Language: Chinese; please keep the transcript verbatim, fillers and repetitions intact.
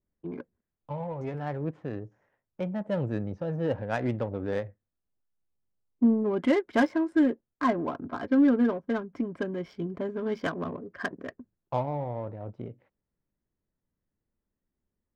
哦，原来如此。哎，那这样子你算是很爱运动，对不对？嗯，我觉得比较像是爱玩吧，就没有那种非常竞争的心，但是会想玩玩看这样。哦，了解。